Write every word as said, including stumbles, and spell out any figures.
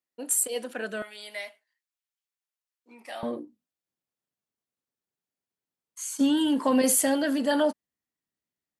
Muito cedo pra dormir, né. Então sim, começando a vida no